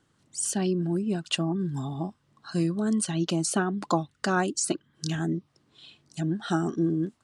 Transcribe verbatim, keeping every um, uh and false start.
細妹約左我去灣仔嘅三角街食晏飲下午